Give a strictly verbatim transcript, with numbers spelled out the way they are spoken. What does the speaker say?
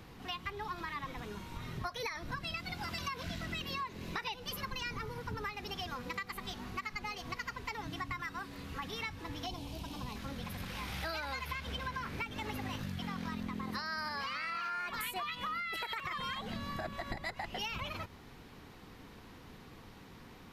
Ano ang mararamdaman mo? Okay lang? Okay lang, pero okay lang. Hindi po pwede yun. Bakit? Hindi sinuklian ang buong pagmamahal na binigay mo. Nakakasakit, nakakagalit, nakakapagtanong. Di ba tama ko? Mahirap magbigay ng buong pagmamahal kung hindi ka sasaklian. Oo. Pero para sa akin, ginawa mo. Lagi kang may sukli. Ikaw, kwarenta para sa akin. Oo. Yeah!